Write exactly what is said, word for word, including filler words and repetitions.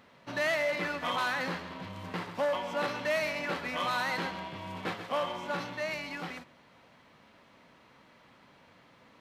Someday you'll be mine. Hope someday you'll be mine. Hope someday.